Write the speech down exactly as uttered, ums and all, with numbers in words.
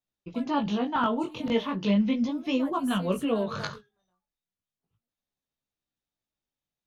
Fynd adre nawr cyn i'r rhaglen fynd yn fyw am naw o'r gloch.